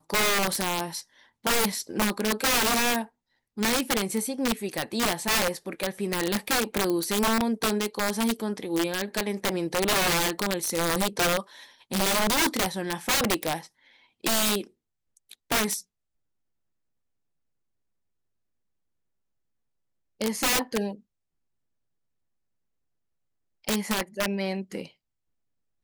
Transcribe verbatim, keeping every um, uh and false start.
cosas, pues no creo que haya una diferencia significativa, ¿sabes? Porque al final las que producen un montón de cosas y contribuyen al calentamiento global con el C O dos y todo, es la industria, son las fábricas. Y pues, exacto, exactamente.